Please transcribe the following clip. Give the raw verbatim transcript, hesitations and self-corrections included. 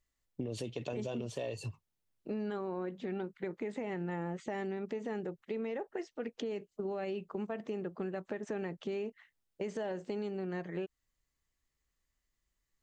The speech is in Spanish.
No sé qué tan sano sea eso. No, yo no creo que sea nada sano empezando primero, pues porque tú ahí compartiendo con la persona que estabas teniendo una relación